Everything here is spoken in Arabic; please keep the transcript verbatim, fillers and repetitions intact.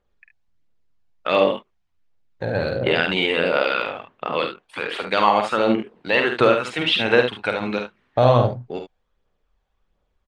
اه آه، يعني آه، هقول في في الجامعة مثلا، اللي هي بتبقى تسليم الشهادات والكلام ده. اه